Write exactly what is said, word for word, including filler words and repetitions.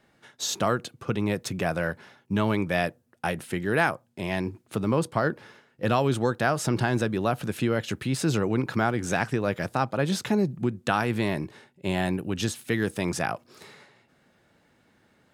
start putting it together, knowing that I'd figure it out. And for the most part, it always worked out. Sometimes I'd be left with a few extra pieces or it wouldn't come out exactly like I thought, but I just kind of would dive in and would just figure things out.